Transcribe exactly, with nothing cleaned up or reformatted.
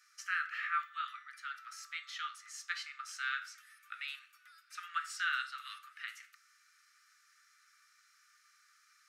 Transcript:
understand how well it returns my spin shots, especially my serves. I mean, some of my serves are a lot of competitive.